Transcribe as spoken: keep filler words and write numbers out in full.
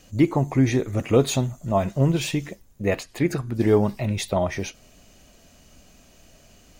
Dy konklúzje wurdt lutsen nei in ûndersyk dêr't tritich bedriuwen en ynstânsjes